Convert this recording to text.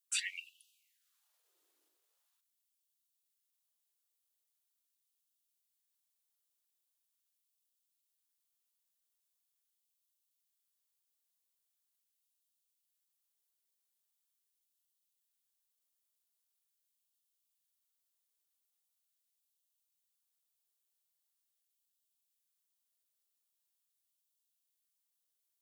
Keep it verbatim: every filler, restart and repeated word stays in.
filmin.